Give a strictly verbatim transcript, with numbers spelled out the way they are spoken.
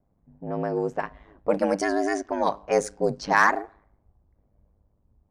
no me gusta. Porque muchas veces como escuchar